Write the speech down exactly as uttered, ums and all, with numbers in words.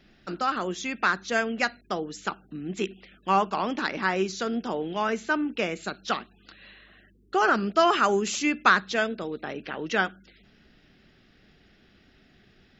哥林多後書八章一到十五節，我講題係信徒愛心嘅實在。哥林多後書八章到第九章。